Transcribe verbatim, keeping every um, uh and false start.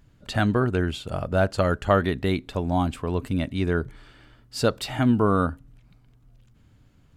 September. There's uh, that's our target date to launch. We're looking at either September